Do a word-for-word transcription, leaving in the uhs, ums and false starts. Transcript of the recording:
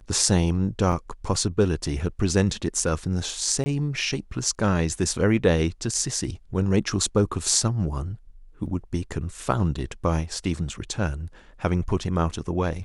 The same dark possibility had presented itself in the same shapeless guise this very day to Sissy when Rachel spoke of someone who would be confounded by Stephen's return, having put him out of the way.